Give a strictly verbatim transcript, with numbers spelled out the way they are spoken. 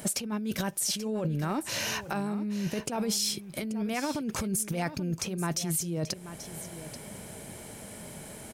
das Thema Migration, das Thema Migration ne? ähm, wird, glaube ich, in mehreren Kunstwerken thematisiert.